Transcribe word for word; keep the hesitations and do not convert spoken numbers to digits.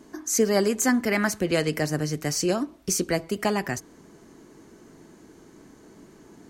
s'hi realitzen cremes periòdiques de vegetació i s'hi practica la caça.